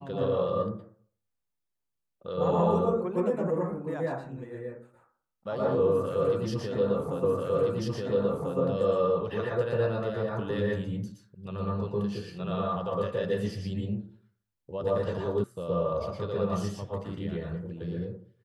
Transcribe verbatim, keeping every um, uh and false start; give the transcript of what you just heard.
كده. اه. ما هو عموما آه. كلنا بنروح الكلية عشان الغياب. ايوه، فدي مشكله فانت دي مشكله فانت والحاجه التانيه ان انا جاي على الكليه جديد، ان انا ما كنتش ان انا حضرت اعدادي شبين وبعد كده اتحولت، فعشان كده ما عنديش صحاب كتير يعني في الكليه.